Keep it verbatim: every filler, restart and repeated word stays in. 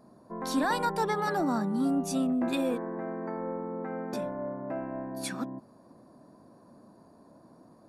嫌いな食べ物は人参でってちょっ